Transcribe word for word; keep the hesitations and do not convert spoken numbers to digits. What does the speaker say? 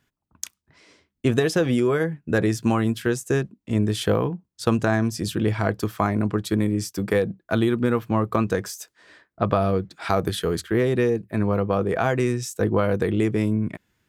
if there's a viewer that is more interested in the show, sometimes it's really hard to find opportunities to get a little bit of more context about how the show is created and what about the artists, like where are they living.